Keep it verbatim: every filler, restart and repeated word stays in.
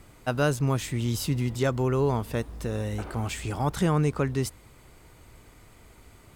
À la base, moi, je suis issu du diabolo, en fait, euh, et quand je suis rentré en école de